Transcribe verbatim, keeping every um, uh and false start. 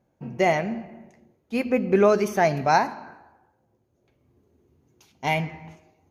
Then keep it below the sign bar and